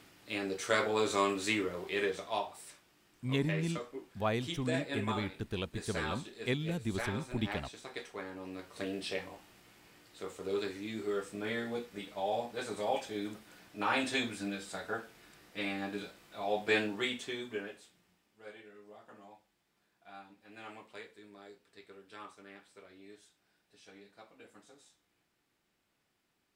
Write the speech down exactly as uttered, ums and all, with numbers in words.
and the treble is on zero. It is off. ഞെരിഞ്ഞിൽ വയൽച്ചുള്ളി എന്നിവയിട്ട് തിളപ്പിച്ച വെള്ളം എല്ലാ ദിവസവും കുടിക്കണം. So for those of you who are familiar with the all, this is all tube, nine tubes in this sucker, and it's all been retubed and it's ready to rock and roll. Um, and then I'm going to play it through my particular Johnson amps that I use to show you a couple differences.